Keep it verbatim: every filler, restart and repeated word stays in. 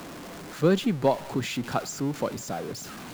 Virgie bought Kushikatsu for Isaias.